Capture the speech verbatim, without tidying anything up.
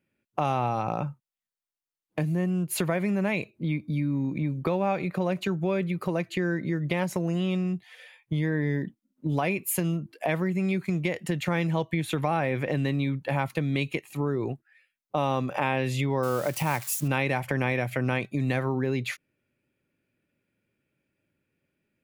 Uh, and then surviving the night. You you you go out, you collect your wood, you collect your your gasoline, your lights, and everything you can get to try and help you survive, and then you have to make it through. Um, as you are attacked night after night after night, you never really. Tr-